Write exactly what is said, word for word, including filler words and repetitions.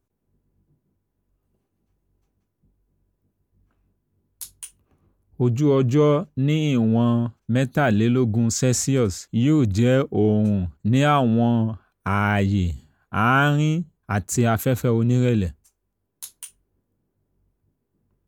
Ojú ọjọ́ ní ìwọ̀n mẹ́tàlélógún Celsius yóò jẹ́ oòrùn ní àwọn ààyè àárín àti afẹ́fẹ́ onírẹ̀lẹ̀.